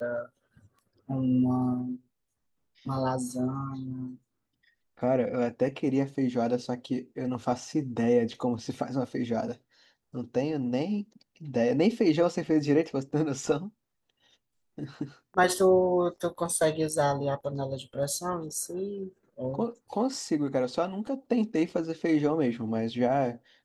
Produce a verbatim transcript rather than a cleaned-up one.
uma, uma lasanha. Cara, eu até queria feijoada, só que eu não faço ideia de como se faz uma feijoada. Não tenho nem ideia. Nem feijão você fez direito, pra você ter noção. Mas tu, tu consegue usar ali a panela de pressão em si? Ou... Co- Consigo, cara. Eu só nunca tentei fazer feijão mesmo, mas já